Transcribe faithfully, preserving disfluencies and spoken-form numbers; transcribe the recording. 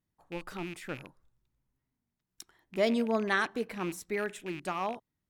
will come true. Then you will not become spiritually dull